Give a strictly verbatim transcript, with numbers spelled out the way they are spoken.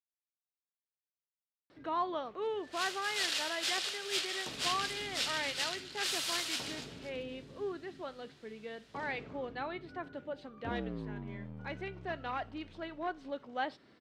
Golem. Ooh, five iron that I definitely didn't spawn in. Alright, now we just have to find a good cave. Ooh, this one looks pretty good. Alright, cool. Now we just have to put some diamonds down here. I think the not deep slate ones look less